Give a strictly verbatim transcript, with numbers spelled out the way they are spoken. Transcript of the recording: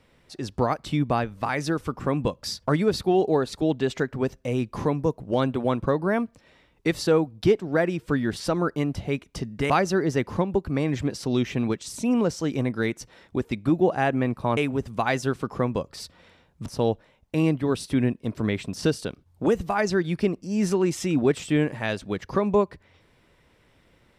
is brought to you by Visor for Chromebooks. Are you a school or a school district with a Chromebook one-to-one program? If so, get ready for your summer intake today. Visor is a Chromebook management solution which seamlessly integrates with the Google Admin Console with Visor for Chromebooks and your student information system. With Visor, you can easily see which student has which Chromebook,